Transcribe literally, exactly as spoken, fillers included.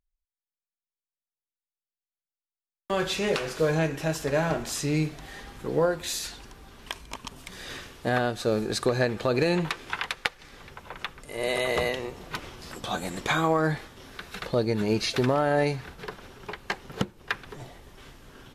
Pretty much it. Let's go ahead and test it out and see if it works. Uh, so let's go ahead and plug it in. And plug in the power. Plug in the H D M I.